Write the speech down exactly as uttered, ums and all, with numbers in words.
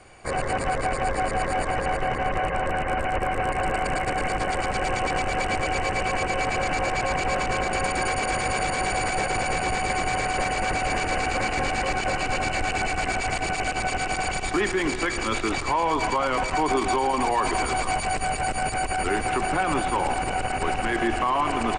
Sleeping sickness is caused by a protozoan organism. There's trypanosome, which may be found in the